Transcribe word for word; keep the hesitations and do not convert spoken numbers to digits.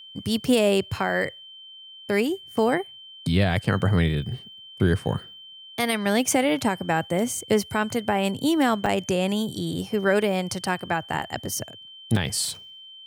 B P A part three, four? Yeah, I can't remember how many did. Three or four. And I'm really excited to talk about this. It was prompted by an email by Danny E., who wrote in to talk about that episode. Nice.